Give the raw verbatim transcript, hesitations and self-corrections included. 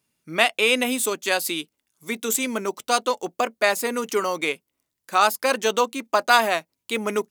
ਮੈਂ ਇਹ ਨਹੀਂ ਸੋਚਿਆ ਸੀ ਵੀ ਤੁਸੀਂ ਮਨੁੱਖਤਾ ਤੋਂ ਉੱਪਰ ਪੈਸੇ ਨੂੰ ਚੁਣੋਗੇ, ਖ਼ਾਸਕਰ ਜਦੋਂ ਕਿ ਪਤਾ ਹੈ ਕਿ ਮਨੁੱਖੀ